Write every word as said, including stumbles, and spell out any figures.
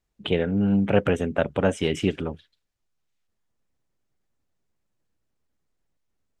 quieren representar, por así decirlo.